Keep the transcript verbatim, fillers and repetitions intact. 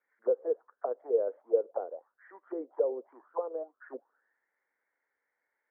găsesc aceeași iertare. Și cei ce au ucis oameni și